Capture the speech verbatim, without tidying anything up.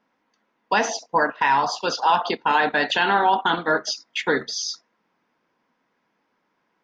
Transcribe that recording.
Westport House was occupied by General Humbert's troops.